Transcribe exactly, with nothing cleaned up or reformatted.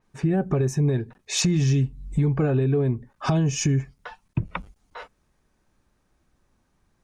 aparece en el Shiji y un paralelo en Hanshu.